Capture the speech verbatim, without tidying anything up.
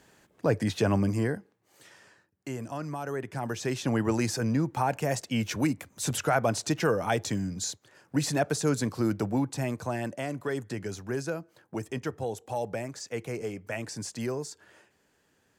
like these gentlemen here. In Unmoderated Conversation, we release a new podcast each week. Subscribe on Stitcher or iTunes. Recent episodes include the Wu-Tang Clan and Gravediggers' R Z A with Interpol's Paul Banks, a k a. Banks and Steels,